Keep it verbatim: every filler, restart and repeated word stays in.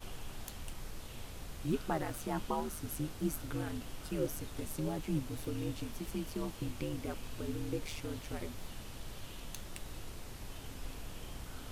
Ìyípadà sí apá òsì sí East Grand kí o sì tẹ̀síwájú ibùsọ̀ méjì títí tí ó fi dé ìdàpọ̀ pẹ̀lú Lakeshore Drive.